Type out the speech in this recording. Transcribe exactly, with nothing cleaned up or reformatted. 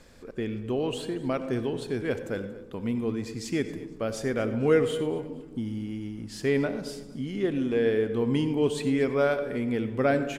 Del doce, martes doce hasta el domingo diecisiete. Va a ser almuerzo y cenas, y el eh, domingo cierra en el brunch